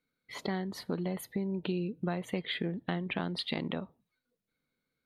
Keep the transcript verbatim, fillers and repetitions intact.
stands for lesbian, gay, bisexual and transgender.